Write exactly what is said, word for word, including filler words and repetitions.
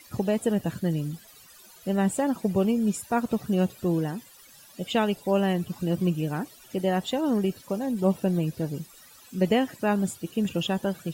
אנחנו בעצם מתכננים. למעשה אנחנו בונים מספר תוכניות פעולה, אפשר לקרוא להן תוכניות מגירה, כדי לאפשר לנו להתכונן באופן מיטבי. בדרך כלל מספיקים שלושה תרחישים